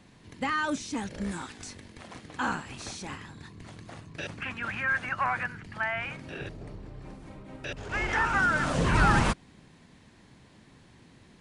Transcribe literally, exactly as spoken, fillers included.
Thou shalt not. I shall. Can you hear the organs play? The Emperor's fury!